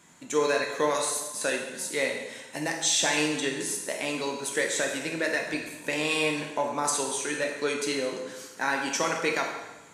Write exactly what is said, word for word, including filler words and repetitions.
You draw that across, so yeah, and that changes the angle of the stretch. So if you think about that big fan of muscles through that gluteal, uh, you're trying to pick up